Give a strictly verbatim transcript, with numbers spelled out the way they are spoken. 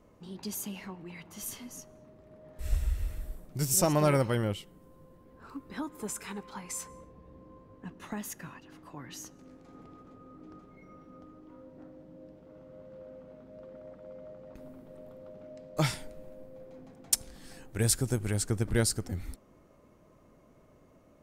Need to say how weird this is. Ты сама, наверное, поймешь. Who built this kind of place? A Prescott, of course. Прескоты, прескоты, прескоты.